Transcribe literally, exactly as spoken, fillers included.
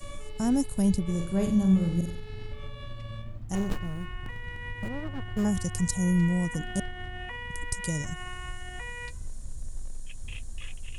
I am acquainted with a great number of and character containing more than eight put together.